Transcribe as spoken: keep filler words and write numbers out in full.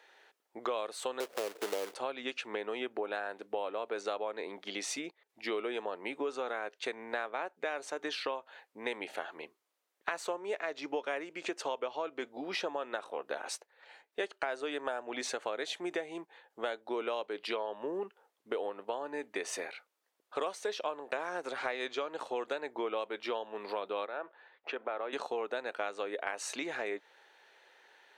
گارسون کنتیننتال یک منوی بلند بالا به زبان انگلیسی جلویمان میگذارد که نود درصدش را نمیفهمیم. اسامی عجیب و غریبی که تا به حال به گوشمان نخورده است. یک غذای معمولی سفارش میدهیم و گلاب جامون به عنوان دسر. راستش آنقدر هیجان خوردن گلاب جامون را دارم که برای خوردن غذای اصلی هیجان